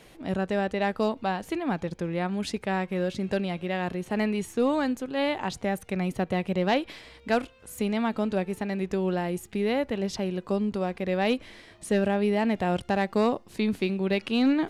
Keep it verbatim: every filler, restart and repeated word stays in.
errate baterako, ba, zinema tertulia, musikak edo sintoniak iragarri izanen dizu, entzule, asteazkena izateak ere bai, gaur zinema kontuak izanen ditugula izpide, telesail kontuak ere bai, zebrabidean eta hortarako fin-fin gurekin,